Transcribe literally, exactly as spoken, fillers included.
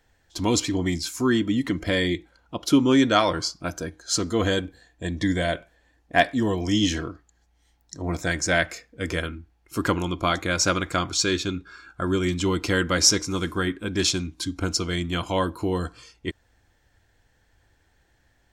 to most people means free, but you can pay up to a million dollars, I think. So go ahead and do that at your leisure. I want to thank Zach again for coming on the podcast, having a conversation. I really enjoy Carried by Six, another great addition to Pennsylvania hardcore.